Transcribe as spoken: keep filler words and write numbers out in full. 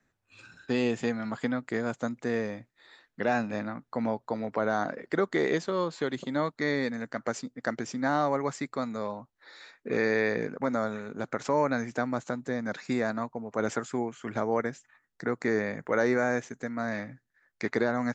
Sí, sí, me imagino que es bastante grande, ¿no? Como, como para, creo que eso se originó que en el campasi- campesinado o algo así cuando, eh, bueno, el- las personas necesitan bastante energía, ¿no? Como para hacer su- sus labores. Creo que por ahí va ese tema de que crearon